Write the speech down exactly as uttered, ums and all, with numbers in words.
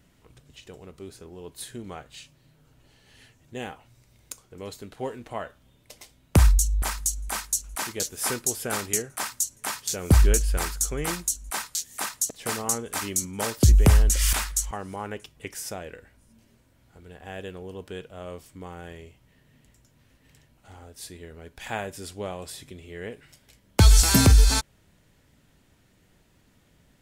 but you don't want to boost it a little too much. Now, the most important part. We got the simple sound here. Sounds good, sounds clean. Turn on the multi-band harmonic exciter. I'm going to add in a little bit of my, uh, let's see here, my pads as well so you can hear it.